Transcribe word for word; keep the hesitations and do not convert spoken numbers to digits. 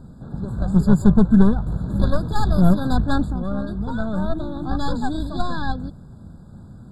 Parce que c'est populaire. C'est local aussi, ouais. On a plein de chansons. Ouais, non, non, non, non, on a Julien, oui.